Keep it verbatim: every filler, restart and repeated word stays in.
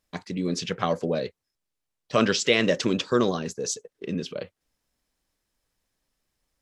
impacted you in such a powerful way to understand that, to internalize this in this way?